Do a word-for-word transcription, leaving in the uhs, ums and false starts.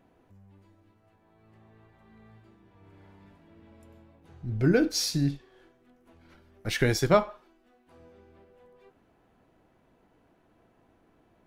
Bloody. Ah, je connaissais pas.